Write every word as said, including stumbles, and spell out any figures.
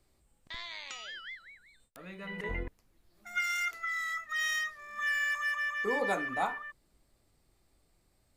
अबे गंदे, तू गंदा